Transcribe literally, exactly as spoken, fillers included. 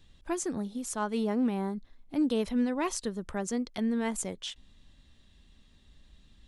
Presently he saw the young man, and gave him the rest of the present and the message.